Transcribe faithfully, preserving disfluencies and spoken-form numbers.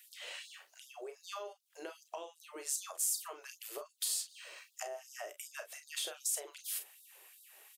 We now know all the results from that vote uh, in the National Assembly.